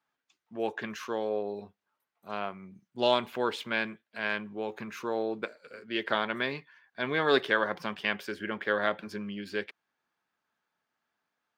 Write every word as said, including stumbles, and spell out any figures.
will control um, law enforcement and will control the, the economy. And we don't really care what happens on campuses. We don't care what happens in music.